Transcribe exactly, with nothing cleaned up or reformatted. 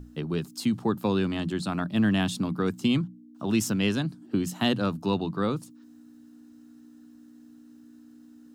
with two portfolio managers on our international growth team, Elisa Mazin, who's head of global growth,